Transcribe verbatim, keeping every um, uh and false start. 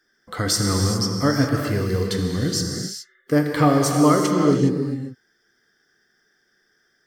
Carcinomas are epithelial tumors that cause large malignant